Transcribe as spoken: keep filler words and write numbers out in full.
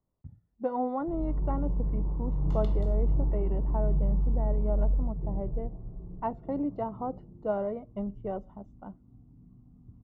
به عنوان یک زن سفیدپوست با گرایش غیر تراجنسی در ایالات متحده از خیلی جهات دارای امتیاز هستم.